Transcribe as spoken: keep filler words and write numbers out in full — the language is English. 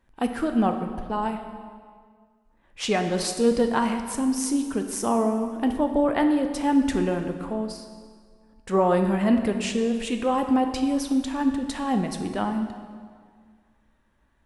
I could not reply. She understood that I had some secret sorrow and forbore any attempt to learn the cause. Drawing her handkerchief, she dried my tears from time to time as we dined.